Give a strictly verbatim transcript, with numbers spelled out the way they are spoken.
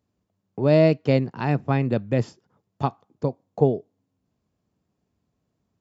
where can I find the best Pak Thong Ko